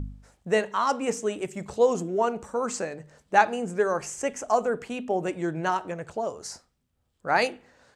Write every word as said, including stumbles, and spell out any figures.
then obviously if you close one person, that means there are six other people that you're not going to close, right?